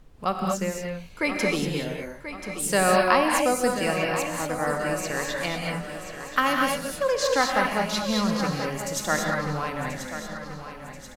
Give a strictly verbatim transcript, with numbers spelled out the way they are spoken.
Welcome, Sue. Great to be here. Great to be so here. I spoke with Delia as part of our research, and I was really struck by how challenging it is to start your own winery.